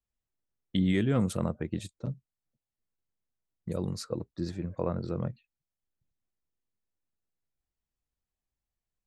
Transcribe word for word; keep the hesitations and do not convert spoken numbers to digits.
İyi geliyor mu sana peki cidden? Yalnız kalıp dizi film falan izlemek.